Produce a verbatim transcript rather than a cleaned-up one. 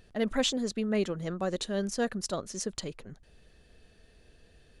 An impression has been made on him by the turn circumstances have taken.